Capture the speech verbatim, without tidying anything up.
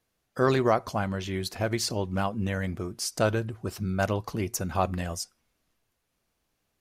Early rock climbers used heavy-soled mountaineering boots studded with metal cleats and hobnails.